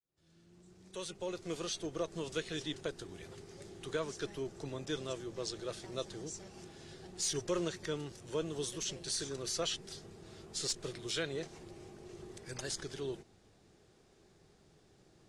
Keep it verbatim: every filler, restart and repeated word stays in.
Този полет ме връща обратно в две хиляди и пета година. Тогава, като командир на авиобаза Граф Игнатиево, се обърнах към военно-въздушните сили на САЩ с предложение една ескадрила от